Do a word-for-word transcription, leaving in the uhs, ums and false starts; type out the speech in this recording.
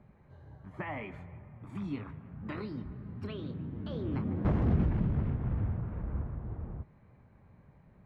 Vijf, vier, drie, twee, één.